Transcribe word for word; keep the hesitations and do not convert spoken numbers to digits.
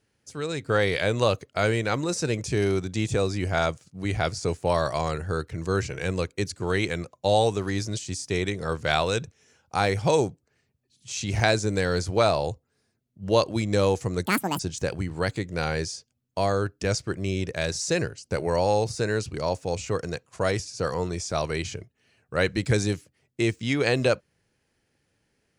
It's really great. And look, I mean, I'm listening to the details you have, we have so far on her conversion. And look, it's great. And all the reasons she's stating are valid. I hope she has in there as well what we know from the gospel message, that we recognize our desperate need as sinners, that we're all sinners, we all fall short, and that Christ is our only salvation, right? Because if if you end up